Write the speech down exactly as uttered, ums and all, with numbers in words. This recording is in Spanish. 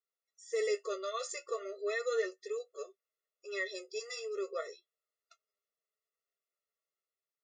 Se le conoce como juego del truco en Argentina y Uruguay.